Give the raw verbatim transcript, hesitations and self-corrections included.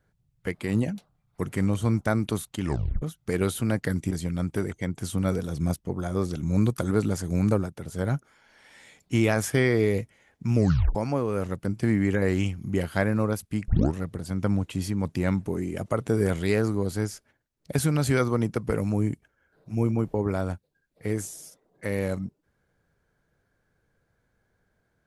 pequeña, porque no son tantos kilómetros, pero es una cantidad impresionante de gente, es una de las más pobladas del mundo, tal vez la segunda o la tercera, y hace muy cómodo de repente vivir ahí. Viajar en horas pico representa muchísimo tiempo y aparte de riesgos, es, es una ciudad bonita, pero muy, muy, muy poblada. Es, eh,